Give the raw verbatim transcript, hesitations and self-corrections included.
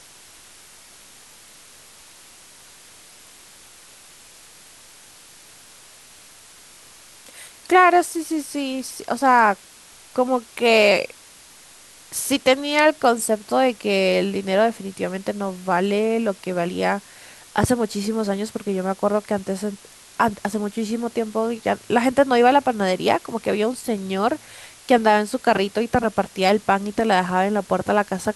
Claro, sí, sí, sí, sí, o sea, como que sí tenía el concepto de que el dinero definitivamente no vale lo que valía hace muchísimos años, porque yo me acuerdo que antes, en- an- hace muchísimo tiempo, ya la gente no iba a la panadería, como que había un señor que andaba en su carrito y te repartía el pan y te la dejaba en la puerta de la casa